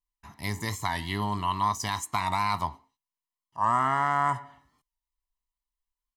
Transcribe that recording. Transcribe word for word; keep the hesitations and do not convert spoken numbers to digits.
Es desayuno, no seas tarado. Ah.